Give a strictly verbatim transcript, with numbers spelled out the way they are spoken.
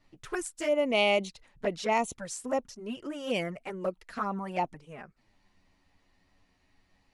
twisted and edged, but Jasper slipped neatly in and looked calmly up at him.